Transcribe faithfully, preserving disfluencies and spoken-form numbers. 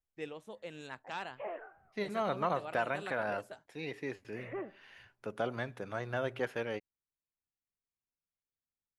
del oso en la cara. Sí, Esa no, cosa te no, va a te reventar la arranca. cabeza. Sí, sí, sí. Totalmente, no hay nada que hacer ahí.